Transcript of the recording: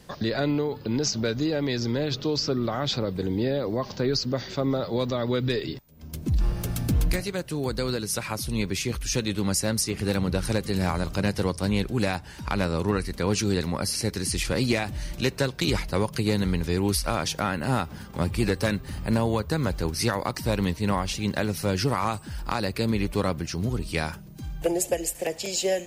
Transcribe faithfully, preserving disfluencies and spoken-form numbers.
لأنه النسبة دي ما يزمهاش توصل لعشرة بالمئة وقت يصبح فما وضع وبائي. كاتبة الدولة للصحة سونيا بشيخ تشدد مسامسي خلال مداخلة لها على القناة الوطنية الأولى على ضرورة التوجه إلى المؤسسات الاستشفائية للتلقيح توقيا من فيروس إتش إن إيه، مؤكدة أنه تم توزيع أكثر من اثنين وعشرين ألف جرعة على كامل تراب الجمهورية. بالنسبة للاستراتيجية